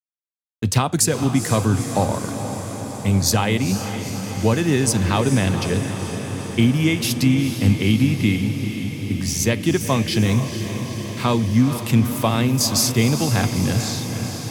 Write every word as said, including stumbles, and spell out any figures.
The topics that will be covered are anxiety, what it is and how to manage it, A D H D and A D D, executive functioning, how youth can find sustainable happiness,